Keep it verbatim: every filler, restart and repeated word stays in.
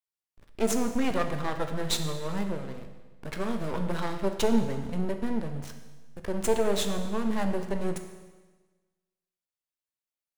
is not made on behalf of national rivalry, but rather on behalf of genuine independence. The consideration on one hand of the needs